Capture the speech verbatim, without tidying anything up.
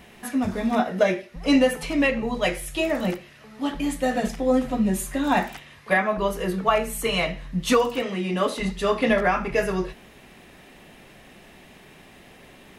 Asking my grandma, like in this timid mood, like scared, like what is that that's falling from the sky? Grandma goes, it's white sand, jokingly, you know, she's joking around because it was